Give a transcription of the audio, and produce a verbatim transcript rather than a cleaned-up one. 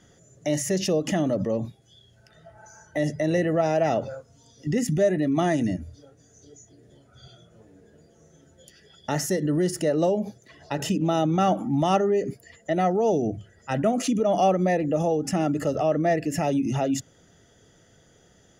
and set your account up, bro, and, and let it ride out. This better than mining. I set the risk at low. I keep my amount moderate, and I roll. I don't keep it on automatic the whole time because automatic is how you how you